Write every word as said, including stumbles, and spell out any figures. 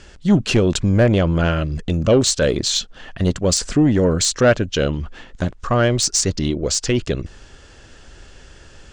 You killed many a man in those days, and it was through your stratagem that Priam's city was taken.